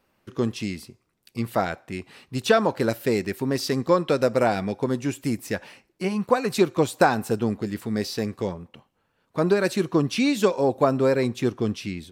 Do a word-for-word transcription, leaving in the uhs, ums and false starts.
circoncisi. Infatti, diciamo che la fede fu messa in conto ad Abramo come giustizia, e in quale circostanza dunque gli fu messa in conto? Quando era circonciso o quando era incirconciso?